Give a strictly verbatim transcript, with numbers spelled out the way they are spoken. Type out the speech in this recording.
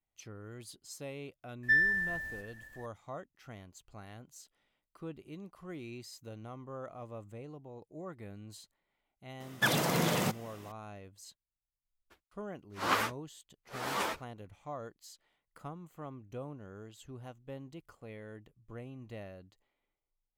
Researchers say a new method for heart transplants could increase the number of available organs and save more lives. Currently, most transplanted hearts come from donors who have been declared brain dead.